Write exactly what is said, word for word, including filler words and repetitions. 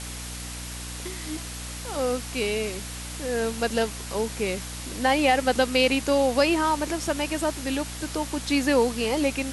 Okay. अ, मतलब okay. नहीं यार, मतलब मेरी तो वही, हाँ मतलब समय के साथ विलुप्त तो कुछ चीज़ें हो गई हैं, लेकिन